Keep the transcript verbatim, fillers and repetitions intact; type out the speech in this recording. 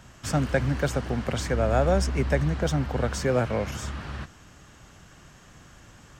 En tècniques de compressió de dades i tècniques en correcció d'errors.